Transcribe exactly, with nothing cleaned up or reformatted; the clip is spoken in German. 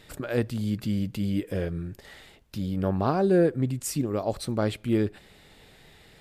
die, die, die, ähm, die normale Medizin oder auch zum Beispiel